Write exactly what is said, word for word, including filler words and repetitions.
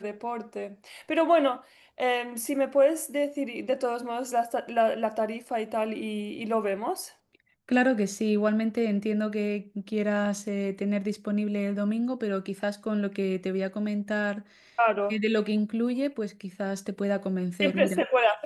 deporte. Pero bueno, em, si me puedes decir de todos modos la, ta- la- la tarifa y tal y, y lo vemos. Claro que sí, igualmente entiendo que quieras eh, tener disponible el domingo, pero quizás con lo que te voy a comentar eh, Claro, de lo que incluye, pues quizás te pueda convencer. siempre Mira, se puede